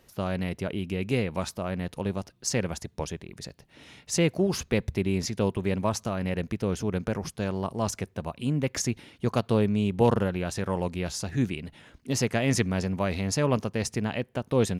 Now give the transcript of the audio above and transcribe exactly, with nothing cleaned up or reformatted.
vasta-aineet ja I G G-vasta-aineet olivat selvästi positiiviset. C kuusi -peptidiin sitoutuvien vasta-aineiden pitoisuuden perusteella laskettava indeksi, joka toimii borrelia-serologiassa hyvin, sekä ensimmäisen vaiheen seulantatestinä että toisen